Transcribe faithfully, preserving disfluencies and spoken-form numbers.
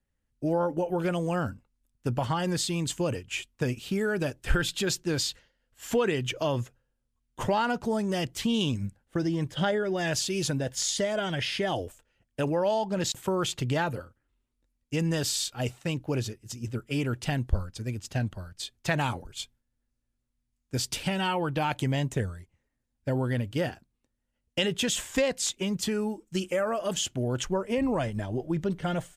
or what we're going to learn, the behind-the-scenes footage, to hear that there's just this footage of chronicling that team for the entire last season that sat on a shelf, and we're all going to sit first together in this, I think, what is it? It's either eight or ten parts. I think it's ten parts, ten hours. This ten-hour documentary that we're going to get. And it just fits into the era of sports we're in right now, what we've been kind of